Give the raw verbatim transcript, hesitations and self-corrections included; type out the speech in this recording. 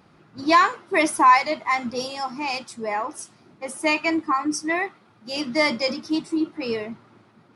Young presided and Daniel H. Wells, his second counselor, gave the dedicatory prayer.